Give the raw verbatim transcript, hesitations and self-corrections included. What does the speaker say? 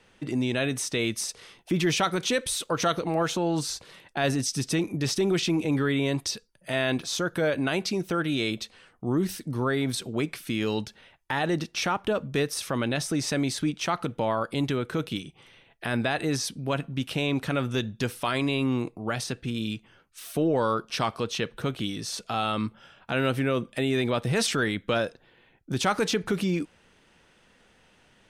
in the United States features chocolate chips or chocolate morsels as its disting- distinguishing ingredient. And circa nineteen thirty-eight, Ruth Graves Wakefield added chopped up bits from a Nestle semi-sweet chocolate bar into a cookie. And that is what became kind of the defining recipe for chocolate chip cookies. Um, I don't know if you know anything about the history, but the chocolate chip cookie